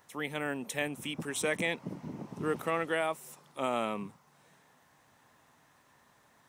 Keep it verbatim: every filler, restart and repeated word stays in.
three hundred ten feet per second through a chronograph. Um,